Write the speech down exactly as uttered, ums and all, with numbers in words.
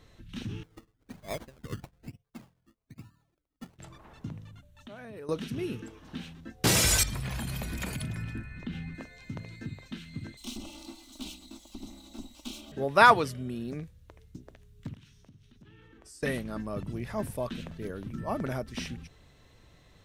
Hey, look, it's me. Well, that was mean. Saying I'm ugly. How fucking dare you? I'm gonna have to shoot you.